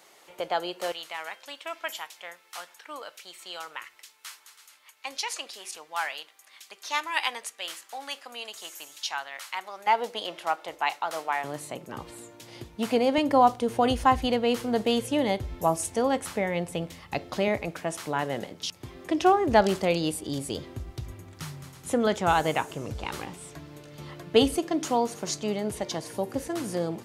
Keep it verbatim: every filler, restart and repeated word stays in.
the W thirty directly to a projector or through a P C or Mac. And just in case you're worried, the camera and its base only communicate with each other and will never be interrupted by other wireless signals. You can even go up to forty-five feet away from the base unit while still experiencing a clear and crisp live image. Controlling the W thirty is easy, similar to our other document cameras. Basic controls for students such as focus and zoom